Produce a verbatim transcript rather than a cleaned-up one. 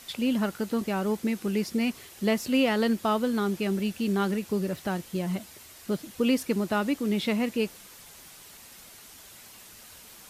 अश्लील हरकतों के आरोप में पुलिस ने लेस्ली एलन पावल नाम के अमरीकी नागरिक को गिरफ्तार किया है। तो पुलिस के मुताबिक उन्हें शहर के एक